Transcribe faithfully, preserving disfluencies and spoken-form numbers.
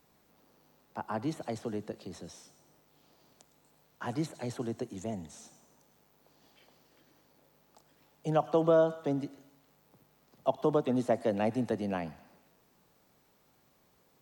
But are these isolated cases? Are these isolated events? In October twenty, October twenty-second, nineteen thirty-nine,